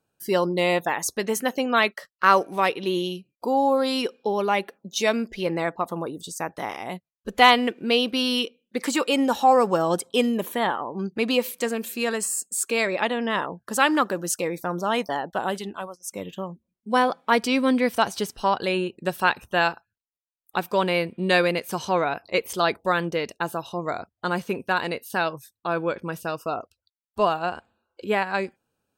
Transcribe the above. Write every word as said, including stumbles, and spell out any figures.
feel nervous, but there's nothing like outrightly gory or like jumpy in there apart from what you've just said there. But then maybe because you're in the horror world in the film, maybe it doesn't feel as scary. I don't know, because I'm not good with scary films either, but I didn't I wasn't scared at all. Well, I do wonder if that's just partly the fact that I've gone in knowing it's a horror. It's like branded as a horror, and I think that in itself I worked myself up. But yeah, I